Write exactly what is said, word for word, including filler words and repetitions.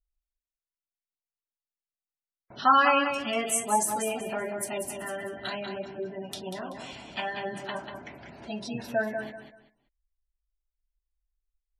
Hi, it's Leslie at Garden Site ten. I am with Ruben Aquino, and uh, thank you for